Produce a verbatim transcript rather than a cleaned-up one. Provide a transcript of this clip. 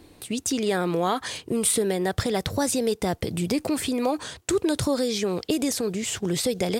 Il y a un mois, une semaine après la troisième étape du déconfinement, toute notre région est descendue sous le seuil d'alerte